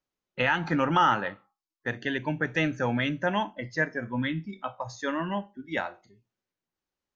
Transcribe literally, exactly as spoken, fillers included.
È anche normale, perché le competenze aumentano e certi argomenti appassionano più di altri.